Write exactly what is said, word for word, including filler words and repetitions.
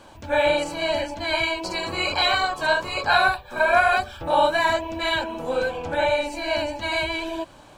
Praise his name to the ends of the earth. Oh, that men would praise his name.